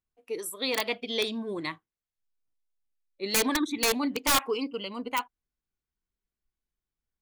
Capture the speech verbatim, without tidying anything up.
صغيرة قد الليمونة. الليمونة مش الليمون بتاعكم انتوا، الليمون بتاعكم